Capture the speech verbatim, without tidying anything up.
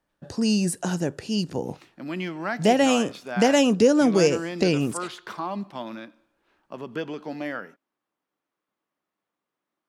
please other people. And when you recognize that ain't, that, that ain't dealing with things. The first component of a biblical marriage.